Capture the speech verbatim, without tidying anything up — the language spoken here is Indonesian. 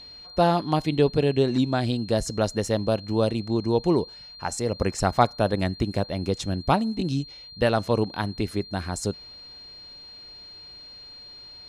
Fakta Mavindo periode lima hingga sebelas Desember dua ribu dua puluh. Hasil periksa fakta dengan tingkat engagement paling tinggi dalam forum anti fitnah hasut.